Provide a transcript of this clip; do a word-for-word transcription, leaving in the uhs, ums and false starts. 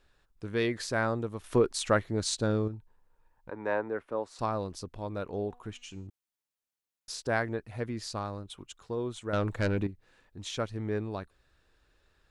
the vague sound of a foot striking a stone, and then there fell silence upon that old Christian, stagnant, heavy silence which closed round Kennedy and shut him in like